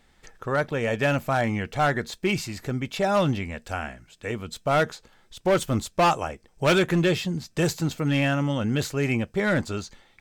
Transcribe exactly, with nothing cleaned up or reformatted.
Correctly identifying your target species can be challenging at times. David Sparks, Sportsman Spotlight. Weather conditions, distance from the animal, and misleading appearances